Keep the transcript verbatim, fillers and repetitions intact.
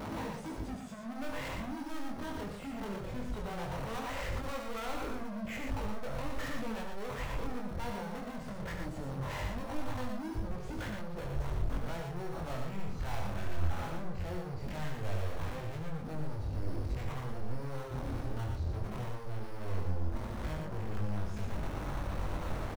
C'est difficile, n'hésitez pas à suivre le Christ dans la foi pour avoir une féconde entrée dans l'amour et non pas dans l'égocentrisme. Vous comprenez le cyprien? Mas vou começar a não ser um escândalo. Eu não consigo ser como eu, mas sou como eu.